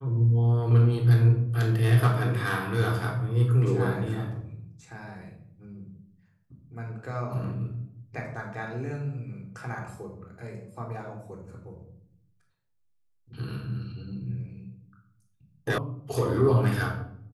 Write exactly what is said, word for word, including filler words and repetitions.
อ๋อมันมีพันธุ์พันธุ์แท้กับพันธุ์ทางด้วยเหรอครับอันนี้เพิ่งรู้ใช่นะเนี่ยครับผมใช่อืมมันก็อืมแตกต่างกันเรื่องขนาดขนเอ้ยความยาวของขนครับผมอืมอืมแต่ขนร่วงไหมครับ